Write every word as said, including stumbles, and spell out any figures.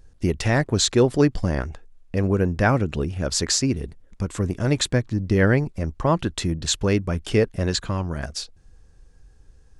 The attack was skillfully planned and would undoubtedly have succeeded but for the unexpected daring and promptitude displayed by Kit and his comrades.